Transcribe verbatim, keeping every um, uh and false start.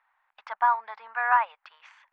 It abounded in varieties,